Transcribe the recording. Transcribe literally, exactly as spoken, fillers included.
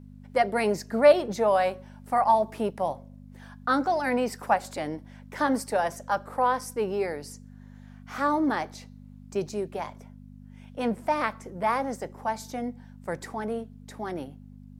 that brings great joy for all people. Uncle Ernie's question comes to us across the years. How much did you get? In fact, that is a question for twenty twenty.